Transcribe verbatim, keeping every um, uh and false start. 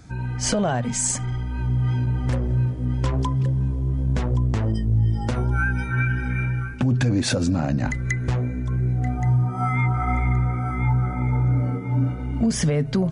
Solaris. Putevi saznanja. U svetu